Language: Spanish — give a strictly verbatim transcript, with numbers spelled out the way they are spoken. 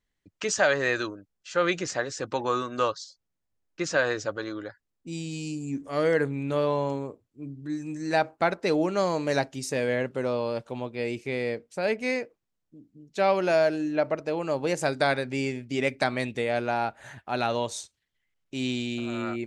¿Qué sabes de Dune? Yo vi que salió hace poco Dune dos. ¿Qué sabes de esa película? Y, a ver, no, la parte uno me la quise ver, pero es como que dije, ¿sabes qué? Chao, la, la parte uno voy a saltar di- directamente a la, a la dos. Ah, Y